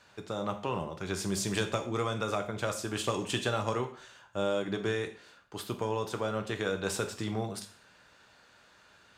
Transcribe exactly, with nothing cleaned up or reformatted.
je to naplno, no. Takže si myslím, že ta úroveň té základní části by šla určitě nahoru, kdyby postupovalo třeba jenom těch deset týmů.